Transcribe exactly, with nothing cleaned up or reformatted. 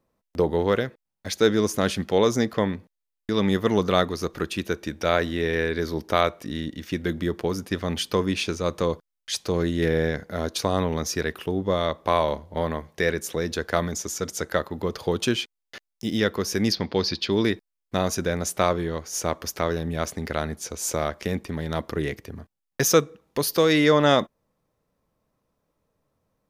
dogovore. A što je bilo s našim polaznikom? Bilo mi je vrlo drago za pročitati da je rezultat i, i feedback bio pozitivan, što više zato što je članu lansire kluba pao ono, teret s leđa, kamen sa srca, kako god hoćeš. I iako se nismo poslije čuli, nadam se da je nastavio sa postavljanjem jasnih granica sa klijentima i na projektima. E sad, postoji i ona